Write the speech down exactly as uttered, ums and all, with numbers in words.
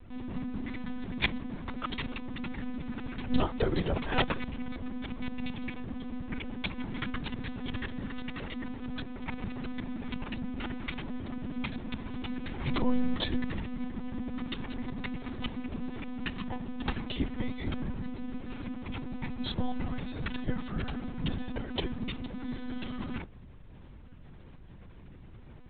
Not that we don't have it. I'm going to keep making small noises here for a minute or two.